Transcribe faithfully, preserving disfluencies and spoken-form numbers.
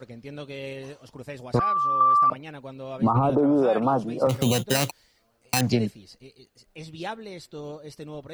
porque entiendo que os cruzáis WhatsApps o esta mañana cuando habéis venido a trabajar, os veis, ¿qué decís? ¿Es viable esto, este nuevo proyecto?